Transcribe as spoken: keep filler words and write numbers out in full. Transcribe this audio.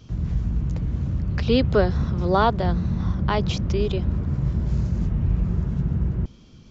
клипы влада а четыре